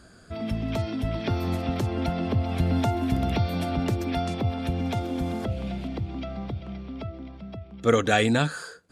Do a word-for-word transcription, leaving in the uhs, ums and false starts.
Prodajnach